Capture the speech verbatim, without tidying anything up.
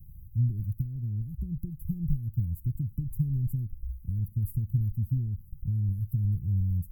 Follow the Locked On Big Ten podcast. Get your Big Ten insight, and of course, stay connected here on Locked On Nittany Lions.